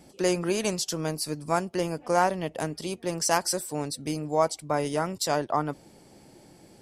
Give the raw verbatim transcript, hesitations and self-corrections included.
playing reed instruments with one playing a clarinet and three playing saxophones being watched by a young child on a